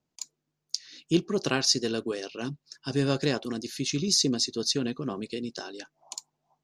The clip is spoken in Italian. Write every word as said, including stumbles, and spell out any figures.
Il protrarsi della guerra aveva creato una difficilissima situazione economica in Italia.